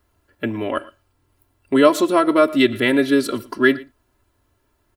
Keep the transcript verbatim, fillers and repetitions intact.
and more. We also talk about the advantages of grid